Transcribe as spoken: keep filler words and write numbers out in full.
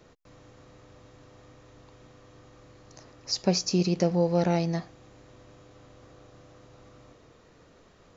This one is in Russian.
спасти рядового райна